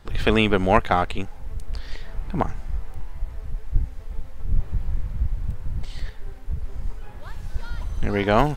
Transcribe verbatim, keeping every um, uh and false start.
Feeling even more cocky. Come on. Here we go.